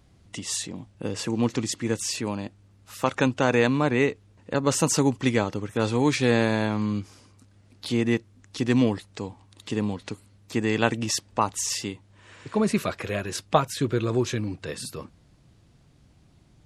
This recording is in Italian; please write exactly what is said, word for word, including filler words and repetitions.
Eh, seguo molto l'ispirazione. Far cantare Emma Re è abbastanza complicato perché la sua voce um, chiede, chiede molto, chiede molto, chiede larghi spazi. E come si fa a creare spazio per la voce in un testo?